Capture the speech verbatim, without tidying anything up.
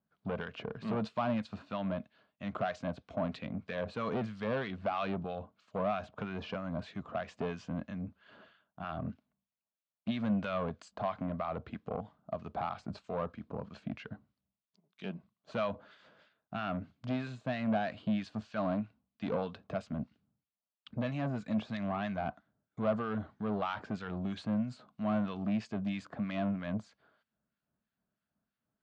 literature. So mm. it's finding its fulfillment in Christ, and it's pointing there. So it's very valuable for us because it is showing us who Christ is, and, and um, even though it's talking about a people of the past, it's for a people of the future. Good. So um, Jesus is saying that he's fulfilling the Old Testament. Then he has this interesting line that whoever relaxes or loosens one of the least of these commandments